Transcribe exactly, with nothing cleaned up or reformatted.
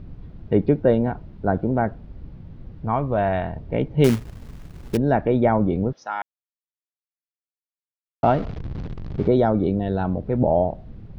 Thì trước tiên á, là chúng ta nói về cái theme, chính là cái giao diện website. Thì cái giao diện này là một cái bộ